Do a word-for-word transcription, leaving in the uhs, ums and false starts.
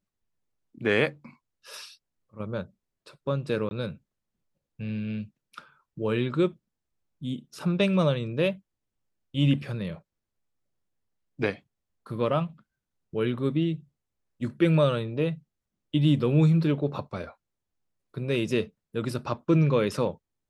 네. 그러면 첫 번째로는 음, 월급이 삼백만 원인데 일이 편해요. 네. 그거랑 월급이 육백만 원인데 일이 너무 힘들고 바빠요. 근데 이제 여기서 바쁜 거에서